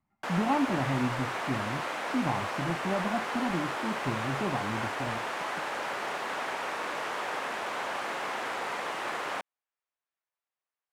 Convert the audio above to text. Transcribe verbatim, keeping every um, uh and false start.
Durante la realizzazione si valse del collaboratore dello scultore Giovanni De Foresti.